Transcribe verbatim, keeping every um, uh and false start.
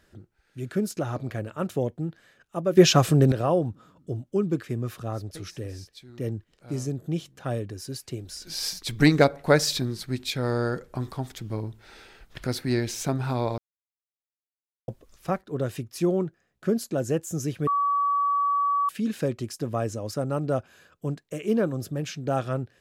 Wir Künstler haben keine Antworten, aber wir schaffen den Raum, um unbequeme Fragen zu stellen, denn wir sind nicht Teil des Systems. To bring up questions which are uncomfortable, because we are somehow. Ob Fakt oder Fiktion, Künstler setzen sich mit vielfältigste Weise auseinander und erinnern uns Menschen daran,